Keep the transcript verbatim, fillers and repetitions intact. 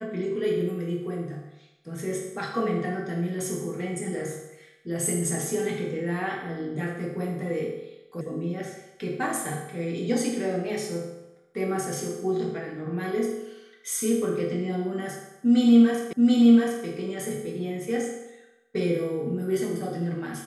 película y yo no me di cuenta. Entonces vas comentando también las ocurrencias, las, las sensaciones que te da al darte cuenta de, comillas, qué pasa. Que, y yo sí creo en eso, temas así ocultos, paranormales, sí, porque he tenido algunas mínimas, mínimas, pequeñas experiencias, pero me hubiese gustado tener más.